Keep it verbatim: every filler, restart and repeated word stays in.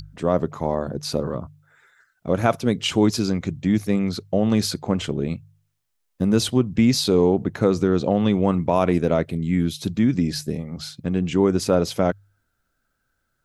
drive a car, et cetera. I would have to make choices and could do things only sequentially. And this would be so because there is only one body that I can use to do these things and enjoy the satisfaction